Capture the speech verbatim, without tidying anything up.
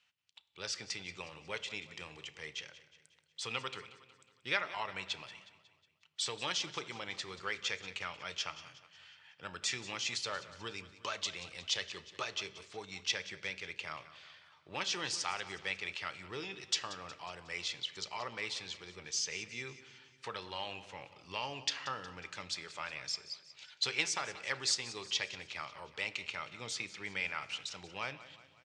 Let's continue going on what you need to be doing with your paycheck. So number three, you got to automate your money. So once you put your money into a great checking account like Chime, number two, once you start really budgeting and check your budget before you check your banking account, once you're inside of your banking account, you really need to turn on automations, because automation is really going to save you for the long, for long term when it comes to your finances. So inside of every single checking account or bank account, you're going to see three main options. Number one,